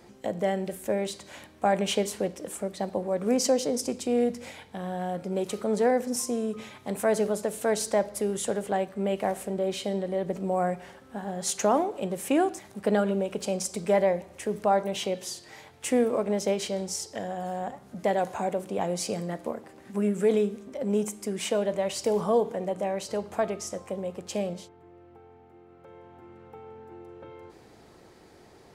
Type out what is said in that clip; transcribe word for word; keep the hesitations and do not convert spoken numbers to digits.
Uh, then the first partnerships with, for example, World Resource Institute, uh, the Nature Conservancy, and for us it was the first step to sort of like make our foundation a little bit more uh, strong in the field. We can only make a change together through partnerships, through organizations uh, that are part of the I U C N network. We really need to show that there's still hope and that there are still projects that can make a change.